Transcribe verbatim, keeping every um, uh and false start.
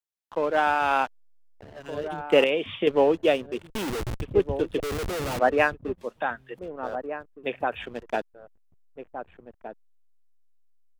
ancora interesse, voglia a investire, perché questo secondo me è una variante importante, è una variante nel calciomercato, nel calciomercato.